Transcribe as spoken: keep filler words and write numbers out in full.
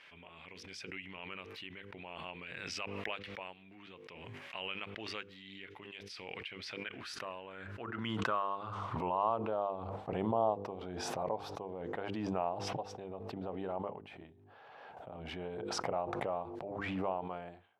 a hrozně se dojímáme nad tím, jak pomáháme. Zaplať pánbůh za to, ale na pozadí jako něco, o čem se neustále odmítá vláda, primátoři, starostové, každý z nás vlastně nad tím zavíráme oči. Že zkrátka používáme